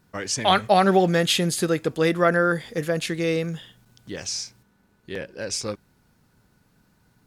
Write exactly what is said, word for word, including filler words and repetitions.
All right, same. Hon- honorable mentions to like the Blade Runner adventure game. Yes. Yeah, that's. Uh,